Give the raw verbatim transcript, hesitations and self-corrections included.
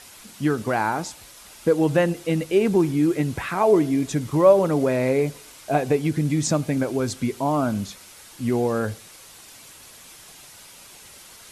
your grasp that will then enable you, empower you to grow in a way uh, that you can do something that was beyond your